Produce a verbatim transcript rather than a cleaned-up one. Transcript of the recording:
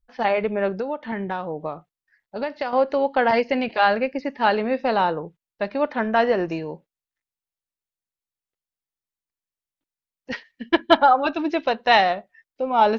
Side में रख दो, वो ठंडा होगा। अगर चाहो तो वो कढ़ाई से निकाल के किसी थाली में फैला लो, ताकि वो ठंडा जल्दी हो। हाँ, वो तो मुझे पता है, तुम आलस